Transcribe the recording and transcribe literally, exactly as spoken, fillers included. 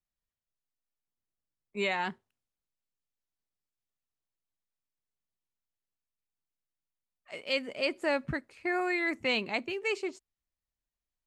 Yeah. It's it's a peculiar thing. I think they should.